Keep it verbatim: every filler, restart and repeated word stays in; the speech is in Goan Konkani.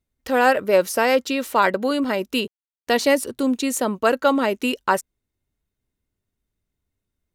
थळार वेवसायाची फाटभूंय म्हायती तशेंच तुमची संपर्क म्हायती आसपावपाक जाय.